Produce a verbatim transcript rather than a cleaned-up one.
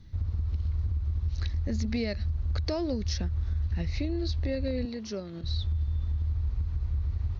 сбер кто лучше афина сбер или джонас